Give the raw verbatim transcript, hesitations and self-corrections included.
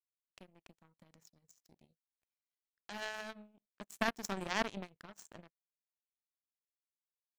kende ik het al tijdens mijn studie. Um, het staat dus al jaren in mijn kast en